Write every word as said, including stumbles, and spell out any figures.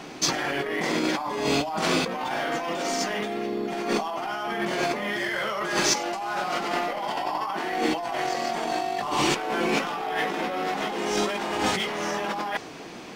Steady, come one by for the sake of having been here in spite of the warning voice. Come in the night, with peace in my